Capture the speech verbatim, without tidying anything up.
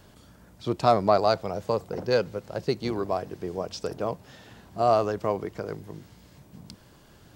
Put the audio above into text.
It was a time in my life when I thought they did, but I think you reminded me once they don't. Uh, they probably come from